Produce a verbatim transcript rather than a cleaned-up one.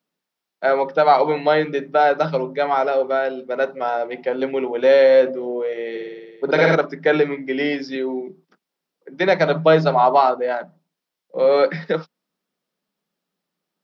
آه، مجتمع اوبن مايندد بقى، دخلوا الجامعة لقوا بقى البنات ما بيكلموا الولاد و... والدكاترة بتتكلم انجليزي، والدنيا كانت بايظة مع بعض يعني و...